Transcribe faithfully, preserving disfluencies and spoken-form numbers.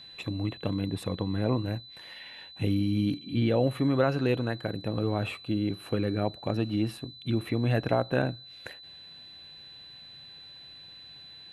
Gosto muito também do Selton Mello, né? E, e é um filme brasileiro, né, cara? Então eu acho que foi legal por causa disso. E o filme retrata